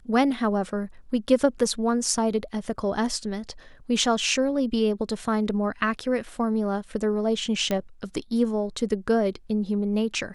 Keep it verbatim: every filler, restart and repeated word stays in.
When, however, we give up this one-sided ethical estimate, we shall surely be able to find a more accurate formula for the relationship of the evil to the good in human nature.